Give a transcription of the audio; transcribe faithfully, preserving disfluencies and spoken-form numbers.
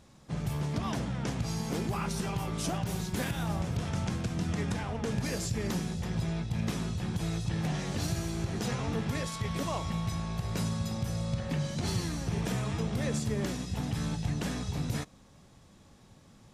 Wash your troubles down. Get down to whiskey. Get down to whiskey. Come on. Get down to whiskey.